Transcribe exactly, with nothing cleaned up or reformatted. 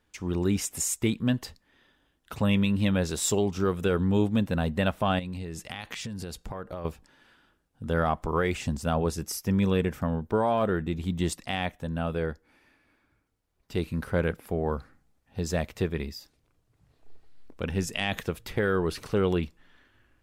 released a statement claiming him as a soldier of their movement and identifying his actions as part of their operations. Now, was it stimulated from abroad, or did he just act and now they're taking credit for his activities? But his act of terror was clearly